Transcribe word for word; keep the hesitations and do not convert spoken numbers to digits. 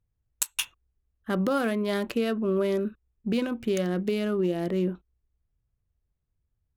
Aboro nyaka ki abungwen bino pyera abiro wiye aryo.